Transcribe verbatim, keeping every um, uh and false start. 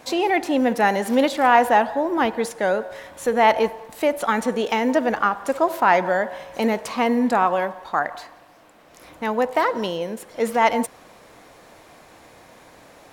She and her team have done is miniaturize that whole microscope so that it fits onto the end of an optical fiber in a ten dollar part. Now what that means is that in